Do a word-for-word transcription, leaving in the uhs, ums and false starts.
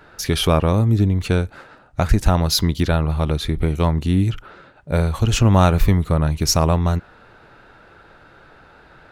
از کشورها میدونیم که وقتی تماس میگیرن و حالا توی پیغامگیر خودشون رو معرفی میکنن که سلام، من